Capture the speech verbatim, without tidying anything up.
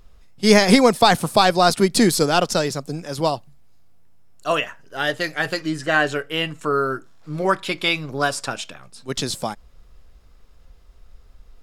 He ha- he went five for five last week too, so that'll tell you something as well. Oh yeah, I think I think these guys are in for more kicking, less touchdowns, which is fine.